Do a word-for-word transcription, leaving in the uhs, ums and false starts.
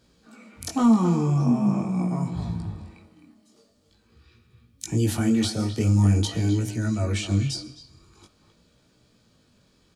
Aww. And you find yourself being more in tune with your emotions.